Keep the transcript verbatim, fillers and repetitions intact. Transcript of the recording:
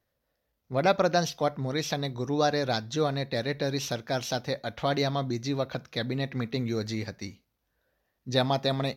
વડાપ્રધાન સ્કોટ મોરિસને ગુરુવારે રાજ્યો અને ટેરેટરી સરકાર સાથે અઠવાડિયામાં બીજી વખત કેબિનેટ મિટિંગ યોજી હતી, જેમાં તેમણે